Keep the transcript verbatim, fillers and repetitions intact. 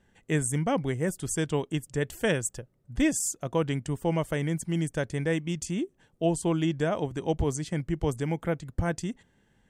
as Zimbabwe has to settle its debt first. This, according to former Finance Minister Tendai Biti, also leader of the opposition People's Democratic Party,